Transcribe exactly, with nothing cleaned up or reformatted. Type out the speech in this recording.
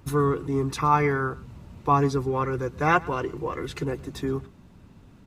over the entire bodies of water that that body of water is connected to.